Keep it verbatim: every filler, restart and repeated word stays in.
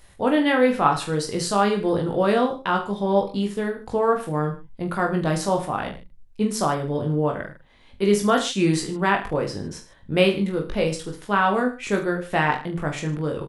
Ordinary phosphorus is soluble in oil, alcohol, ether, chloroform, and carbon disulfide, insoluble in water. It is much used in rat poisons, made into a paste with flour, sugar, fat, and Prussian blue.